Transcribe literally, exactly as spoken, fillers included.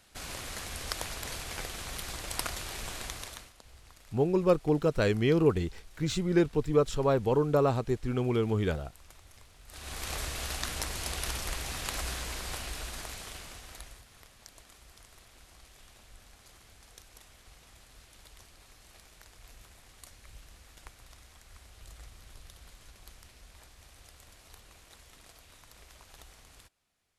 মঙ্গলবার কলকাতায় মেয়ো রোডে কৃষি বিলের প্রতিবাদ সভায় বরণডালা হাতে তৃণমূলের মহিলারা।